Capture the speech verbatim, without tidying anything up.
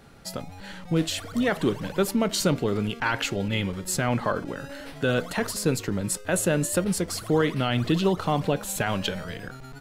system, which you have to admit, that's much simpler than the actual name of its sound hardware, the Texas Instruments S N seven six four eight nine Digital Complex Sound Generator.